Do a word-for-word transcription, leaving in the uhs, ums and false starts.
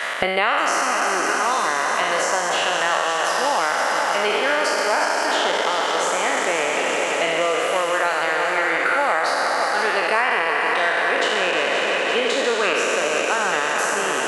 And now the sun grew calm, and the sun shone out once more, and the heroes thrust the ship off the sand bank and rode forward on their weary course under the guiding of the dark witch maiden into the wastes of the unknown sea.